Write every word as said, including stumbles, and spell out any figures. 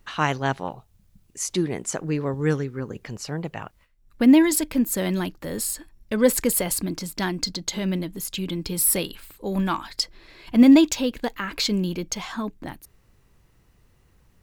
high-level students that we were really, really concerned about. When there is a concern like this, a risk assessment is done to determine if the student is safe or not, and then they take the action needed to help that.